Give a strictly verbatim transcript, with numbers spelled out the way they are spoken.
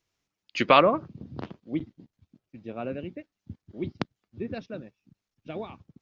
Tu parleras? Oui. Tu diras la vérité? Oui. Détache la mèche. Jawar!